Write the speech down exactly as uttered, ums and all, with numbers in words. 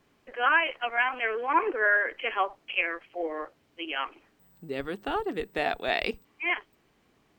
the guy around there longer to help care for the young. Never thought of it that way. Yeah.